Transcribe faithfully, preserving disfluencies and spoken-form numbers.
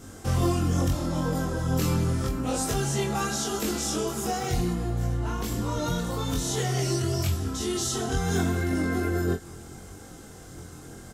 Nós dois embaixo do chuveiro, amor com cheiro de shampoo.